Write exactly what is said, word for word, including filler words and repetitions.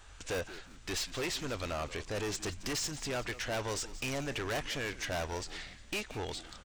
the displacement of an object, that is, the distance the object travels and the direction it travels, equals